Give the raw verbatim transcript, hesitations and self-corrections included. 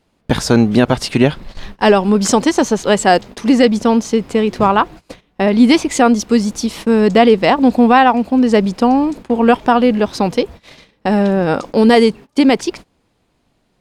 personne bien particulière ? Alors, Mobisanté, ça s'adresse à tous les habitants de ces territoires-là. Euh, l'idée, c'est que c'est un dispositif euh, d'aller vers. Donc, on va à la rencontre des habitants pour leur parler de leur santé. Euh, on a des thématiques